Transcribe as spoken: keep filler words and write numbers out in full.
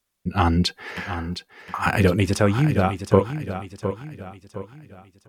And and I don't need to tell you that. I don't need to tell you that. I don't need to tell you that.